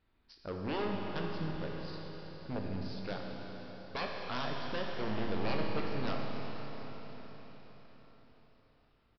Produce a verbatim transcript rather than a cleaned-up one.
A real handsome place, admitted Missus Strap. But I expect it'll need a lot of fixing up.